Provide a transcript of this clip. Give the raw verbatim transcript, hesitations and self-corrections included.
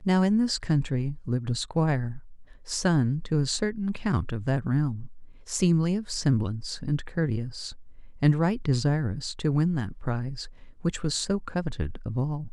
Now in this country lived a squire, son to a certain count of that realm, seemly of semblance and courteous, and right desirous to win that prize which was so coveted of all.